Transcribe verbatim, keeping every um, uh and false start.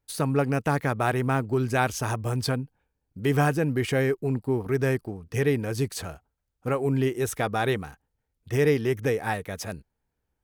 संलग्नताका बारेमा गुलजार साहब भन्छन्, विभाजन विषय उनको हृदयको धेरै नजिक छ र उनले यसका बारेमा धेरै लेख्दै आएका छन्।